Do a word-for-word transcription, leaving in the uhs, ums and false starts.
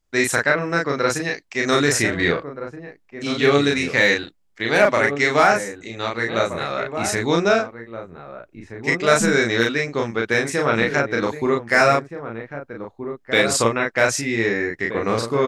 le sacaron una contraseña que no le sirvió. Y yo le dije a él, primera, ¿para qué vas y no arreglas nada? Y segunda, ¿qué clase de nivel de incompetencia maneja, te lo juro, cada persona casi eh, que conozco